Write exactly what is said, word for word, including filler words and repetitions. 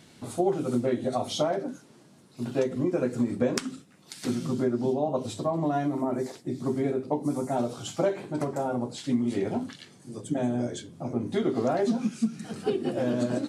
Voorzitter een beetje afzijdig. Dat betekent niet dat ik er niet ben. Dus ik probeer de boel wel wat te stroomlijnen, maar ik, ik probeer het ook met elkaar, het gesprek met elkaar wat te stimuleren. Op natuurlijke wijze. Uh, op een natuurlijke wijze. uh,